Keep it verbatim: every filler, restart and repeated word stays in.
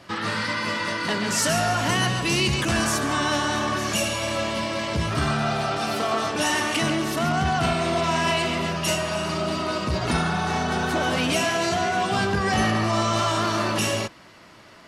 And so happy Christmas for black and for white, for yellow and red one.